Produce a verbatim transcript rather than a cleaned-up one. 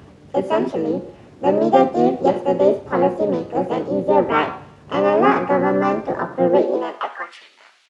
Essentially, the media gave yesterday's policymakers an easier ride and allowed government to operate in an echo chamber.